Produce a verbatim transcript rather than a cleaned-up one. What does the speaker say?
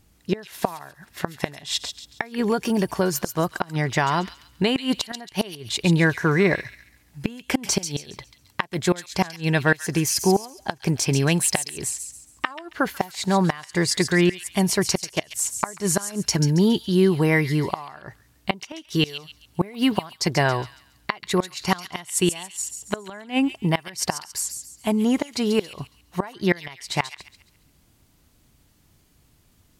You're far from finished. Are you looking to close the book on your job? Maybe turn a page in your career. Be continued at the Georgetown University School of Continuing Studies. Our professional master's degrees and certificates are designed to meet you where you are and take you where you want to go. At Georgetown S C S, the learning never stops, and neither do you. Write your next chapter.